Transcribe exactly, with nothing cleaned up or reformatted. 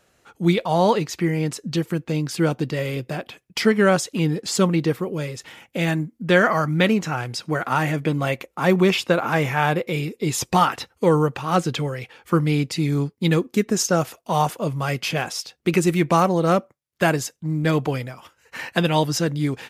We all experience different things throughout the day that trigger us in so many different ways. And there are many times where I have been like, I wish that I had a, a spot or a repository for me to, you know, get this stuff off of my chest. Because if you bottle it up, that is no bueno. And then all of a sudden you